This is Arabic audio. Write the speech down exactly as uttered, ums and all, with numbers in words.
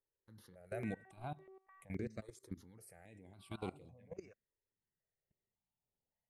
كان في الاعلام وقتها كان بيطلع يشتم في مرسي عادي، ما حدش يقدر يكلمه.